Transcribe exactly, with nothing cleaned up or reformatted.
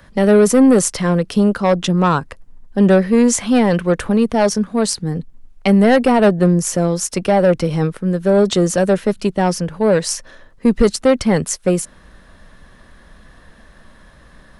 Now there was in this town a king called Jamak, under whose hand were twenty thousand horsemen, and there gathered themselves together to him from the villages other fifty thousand horse, who pitched their tents face